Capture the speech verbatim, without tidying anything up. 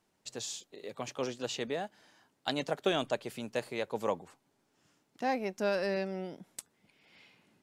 też jakąś korzyść dla siebie, a nie traktują takie fintechy jako wrogów. Tak, to... Ym...